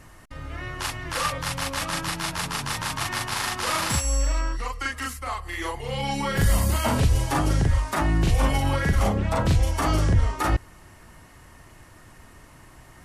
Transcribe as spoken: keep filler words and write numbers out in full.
Nothing can stop me, I'm all the way up. All the way up.